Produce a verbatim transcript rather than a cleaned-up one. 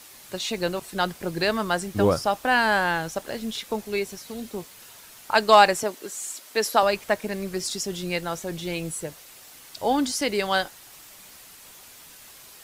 tá chegando ao final do programa, mas então Boa. só pra, só pra gente concluir esse assunto, agora, se o pessoal aí que tá querendo investir seu dinheiro na nossa audiência, onde seriam a,